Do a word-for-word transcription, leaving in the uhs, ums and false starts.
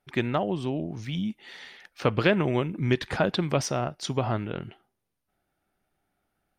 genauso wie Verbrennungen mit kaltem Wasser zu behandeln.